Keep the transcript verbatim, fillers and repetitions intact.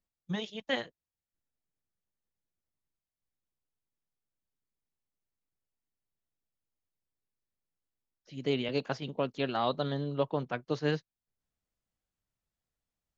Me dijiste, sí, te diría que casi en cualquier lado también los contactos es